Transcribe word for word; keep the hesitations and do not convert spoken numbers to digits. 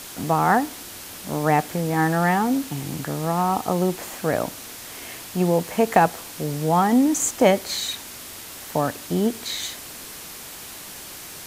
bar, wrap your yarn around, and draw a loop through. You will pick up one stitch for each